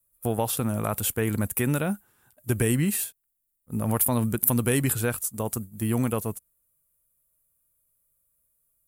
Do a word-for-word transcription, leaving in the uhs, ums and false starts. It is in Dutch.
volwassenen laten spelen met kinderen. De baby's. En dan wordt van de, van de baby gezegd dat de, de jongen dat dat